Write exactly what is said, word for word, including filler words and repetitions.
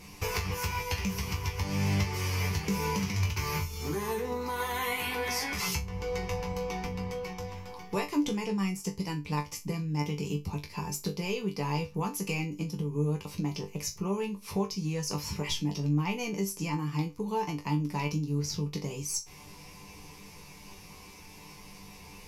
Welcome to Metal Minds, the Pit Unplugged, the Metal dot de podcast. Today we dive once again into the world of metal, exploring forty years of thrash metal. My name is Diana Heinbucher and I'm guiding you through today's.